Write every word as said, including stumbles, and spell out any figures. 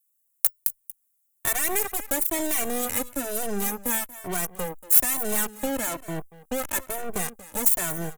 A ranar babbar sallah ne ake yin yanka wato saniya ko rago ko abin da ya samu